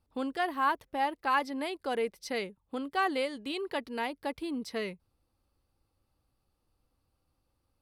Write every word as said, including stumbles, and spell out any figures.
हुनकर हाथ पयर काज नहि करैत छै, हुनका लेल दिन कटनाय कठिन छै।